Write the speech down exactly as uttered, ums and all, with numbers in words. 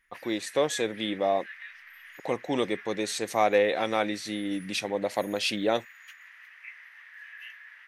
acquisto serviva qualcuno che potesse fare analisi, diciamo, da farmacia